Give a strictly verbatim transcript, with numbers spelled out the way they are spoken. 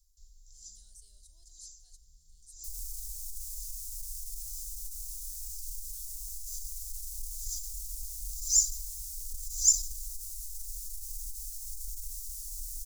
안녕하세요. 소아정신과 전문의